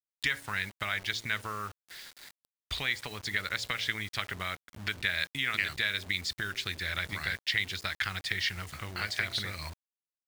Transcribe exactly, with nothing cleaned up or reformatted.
different, but I just never placed all it together, especially when you talked about the dead, you know, yeah. the dead as being spiritually dead. I think right. that changes that connotation of, of what's I think happening. So.